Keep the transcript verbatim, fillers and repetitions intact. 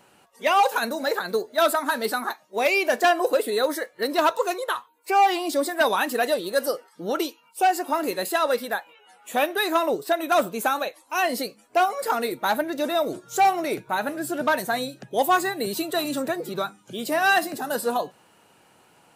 要坦度没坦度，要伤害没伤害，唯一的战撸回血优势，人家还不跟你打。这英雄现在玩起来就一个字，无力，算是狂铁的下位替代。全对抗路胜率倒数第三位，暗信登场率 百分之九点五， 胜率 百分之四十八点三一。我发现李信这英雄真极端，以前暗信强的时候